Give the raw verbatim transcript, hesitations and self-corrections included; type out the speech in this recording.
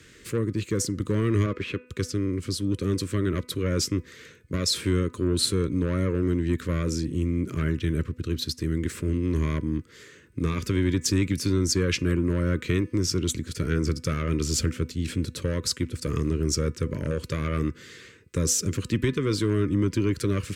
Folge, die ich gestern begonnen habe. Ich habe gestern versucht anzufangen abzureißen, was für große Neuerungen wir quasi in all den Apple-Betriebssystemen gefunden haben. Nach der W W D C gibt es dann sehr schnell neue Erkenntnisse. Das liegt auf der einen Seite daran, dass es halt vertiefende Talks gibt, auf der anderen Seite aber auch daran, dass einfach die Beta-Versionen immer direkt danach